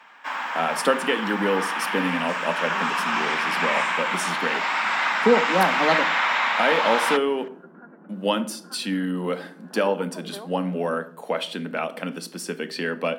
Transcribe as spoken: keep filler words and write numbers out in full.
uh, start to get your wheels spinning, and I'll, I'll try to think of some rules as well. But this is great. Cool. Yeah, I love it. I also want to delve into just one more question about kind of the specifics here, but